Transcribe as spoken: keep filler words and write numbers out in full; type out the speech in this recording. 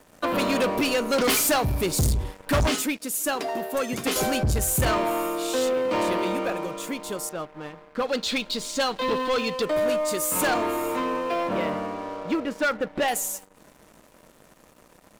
For you to be a little selfish. Go and treat yourself before you deplete yourself. Shit, Jimmy, you better go treat yourself, man. Go and treat yourself before you deplete yourself. Yeah, you deserve the best.